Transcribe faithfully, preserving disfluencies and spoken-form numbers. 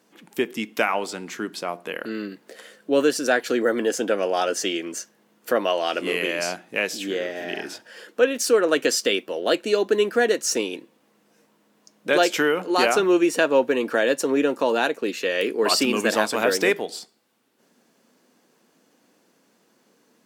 fifty thousand troops out there. Mm. Well, this is actually reminiscent of a lot of scenes from a lot of movies. Yeah, that's true. Yeah. It is. But it's sort of like a staple, like the opening credits scene. That's like, true. Lots yeah. of movies have opening credits, and we don't call that a cliche. Or lots scenes of movies that also have staples.